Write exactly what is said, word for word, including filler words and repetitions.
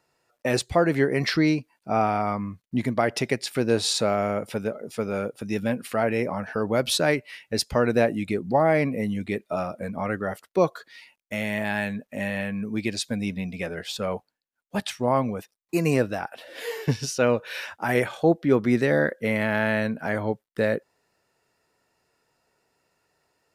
as part of your entry, um, you can buy tickets for this uh, for the for the for the event Friday on her website. As part of that, you get wine and you get uh, an autographed book, and and we get to spend the evening together. So, what's wrong with any of that? So, I hope you'll be there, and I hope that